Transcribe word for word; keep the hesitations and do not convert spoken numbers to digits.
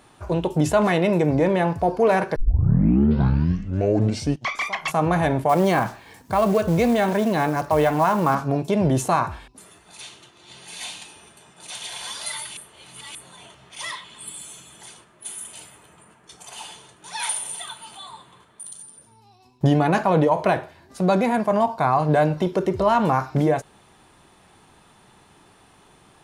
untuk bisa mainin game-game yang populer mau disiksa sama handphonenya. Kalau buat game yang ringan atau yang lama mungkin bisa. Gimana kalau dioprek? Sebagai handphone lokal dan tipe-tipe lama biasa